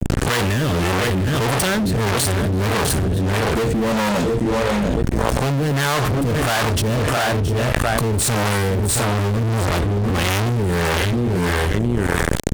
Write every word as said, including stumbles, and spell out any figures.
Right now, right now. Overtimes? Overtimes. If you wanna, if you wanna, if you wanna. Right now, with a private jet, private jet, private somewhere, somewhere like Miami or any or any or.